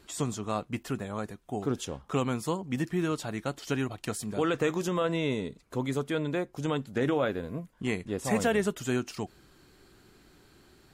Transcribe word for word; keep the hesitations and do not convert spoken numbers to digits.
주 선수가 밑으로 내려가야 됐고 그렇죠. 그러면서 미드필더 자리가 두 자리로 바뀌었습니다. 원래 대구주만이 거기서 뛰었는데 구주만이 또 내려와야 되는 예, 예 세 자리에서 두 자리로 줄었고